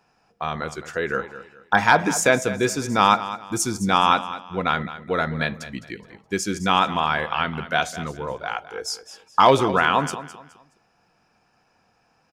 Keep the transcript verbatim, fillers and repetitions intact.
um, as a trader, I had this sense of this is not this is not what I'm what I'm meant to be doing. This is not my I'm the best in the world at this. I was around.